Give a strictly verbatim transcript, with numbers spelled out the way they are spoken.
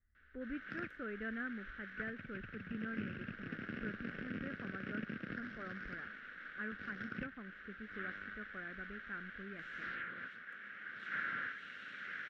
পবিত্ৰ চৈয়দনা মুফাজ্জাল চৈফুদ্দিনৰ নিৰ্দেশনাত প্ৰতিষ্ঠানটোৱে সমাজৰ শিক্ষণ পৰম্পৰা আৰু সাহিত্য সংস্কৃতি সুৰক্ষিত কৰাৰ বাবে কাম কৰি আছে।